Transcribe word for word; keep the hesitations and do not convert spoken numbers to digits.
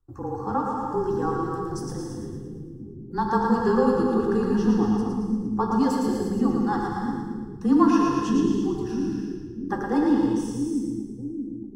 Прохоров был явно не в настроении. На такой дороге только и нажимать. Подвеску убьем нафиг. Ты машину чинить будешь? Тогда не лезь.